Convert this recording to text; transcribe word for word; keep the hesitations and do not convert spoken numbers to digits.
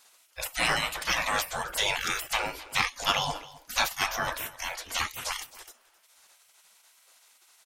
This parent enters for Jane Austen, Jack Little, Seth Edwards, and Jack Black.